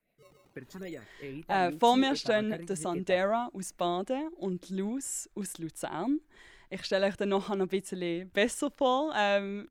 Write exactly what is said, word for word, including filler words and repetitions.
Äh, vor mir stehen der Sandera aus Baden und Luz aus Luzern. Ich stelle euch dann noch ein bisschen besser vor. Ähm,